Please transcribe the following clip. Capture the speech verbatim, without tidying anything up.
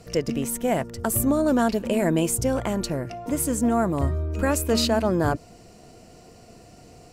To be skipped, a small amount of air may still enter. This is normal. Press the shuttle knob